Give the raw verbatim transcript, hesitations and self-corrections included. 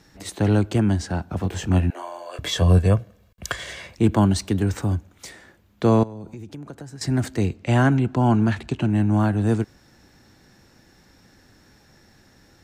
Της το λέω και μέσα από το σημερινό επεισόδιο. Λοιπόν, να συγκεντρωθώ. Το... Η δική μου κατάσταση είναι αυτή. Εάν λοιπόν μέχρι και τον Ιανουάριο δεν